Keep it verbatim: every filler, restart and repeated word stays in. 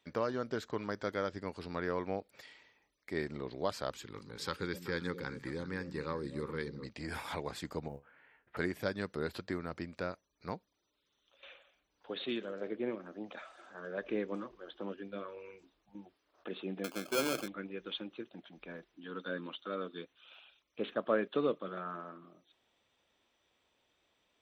Comentaba yo antes con Maite Alcaraz y con José María Olmo que en los WhatsApps, en los mensajes de este año, cantidad me han llegado y yo he reemitido algo así como feliz año, pero esto tiene una pinta, ¿no? Pues sí, la verdad que tiene buena pinta. La verdad que, bueno, estamos viendo a un, un presidente en función, a un candidato Sánchez, en fin, que yo creo que ha demostrado que, que es capaz de todo para